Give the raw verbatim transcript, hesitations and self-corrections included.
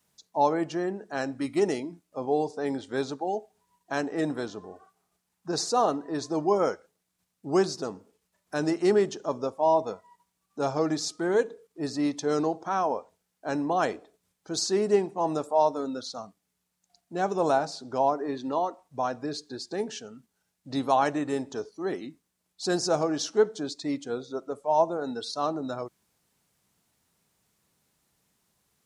origin and beginning of all things visible and invisible. The Son is the Word, wisdom, and the image of the Father. The Holy Spirit is the eternal power and might, proceeding from the Father and the Son. Nevertheless, God is not by this distinction divided into three, since the Holy Scriptures teach us that the Father and the Son and the Holy